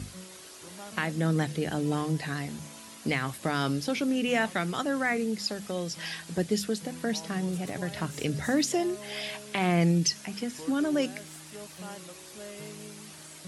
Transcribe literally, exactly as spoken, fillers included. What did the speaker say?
I've known Lefty a long time now, from social media, from other writing circles, but this was the first time we had ever talked in person, and I just want to like